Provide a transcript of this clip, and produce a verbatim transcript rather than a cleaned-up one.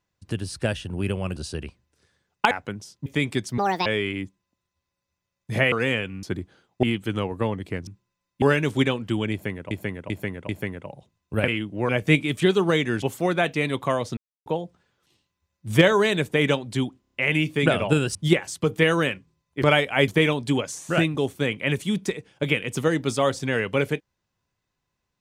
the discussion. We don't want the city. It happens. I think it's more of a, hey, we're in city, even though we're going to Kansas. We're in if we don't do anything at all. Anything at all. Anything at all. Anything at all. Right. Hey, we're, and I think if you're the Raiders, before that Daniel Carlson goal, they're in if they don't do anything no, at all. The, yes, but they're in. But I, I, they don't do a single right. thing. And if you, t- again, it's a very bizarre scenario, but if it